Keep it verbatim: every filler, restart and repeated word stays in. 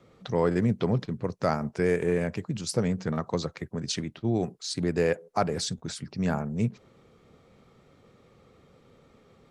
altro elemento molto importante, e anche qui giustamente è una cosa che, come dicevi tu, si vede adesso in questi ultimi anni,